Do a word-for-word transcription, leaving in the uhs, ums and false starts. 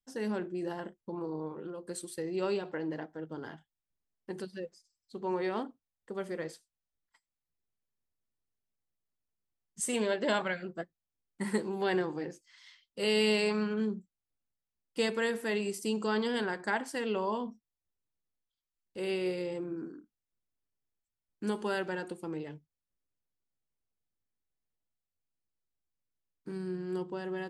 es olvidar como lo que sucedió y aprender a perdonar. Entonces, supongo yo que prefiero eso. Sí, mi última pregunta. Bueno, pues, em, ¿qué preferís? ¿Cinco años en la cárcel o em, no poder ver a tu familia? Mm, no poder ver a